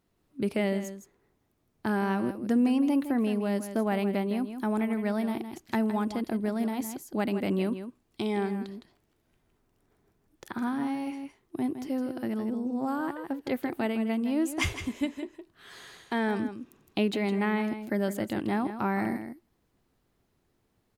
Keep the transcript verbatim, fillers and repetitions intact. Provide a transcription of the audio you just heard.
because uh, the main thing for me was the wedding venue. I wanted a really nice, I wanted a really nice wedding venue, and I went to a lot of different wedding venues. um, Adrian and I, for those that don't know, are